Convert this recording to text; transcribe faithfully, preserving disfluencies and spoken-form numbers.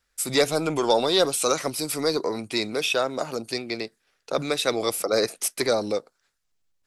في دي يا فندم ب أربعمية، بس عليها خمسين في المية تبقى ب ميتين. ماشي يا عم، احلى ميتين جنيه. طب ماشي يا مغفل، اهي اتكل على الله.